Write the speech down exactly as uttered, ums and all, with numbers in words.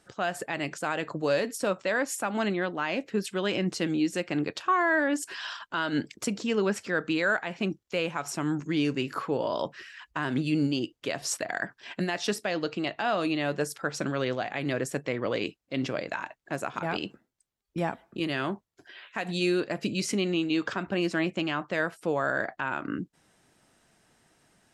plus an exotic wood. So if there is someone in your life who's really into music and guitars, um, tequila, whiskey, or beer, I think they have some really cool, um, unique gifts there. And that's just by looking at, oh, you know, this person really like, I noticed that they really enjoy that as a hobby. Yeah. Yep. You know, have you, have you seen any new companies or anything out there for, um,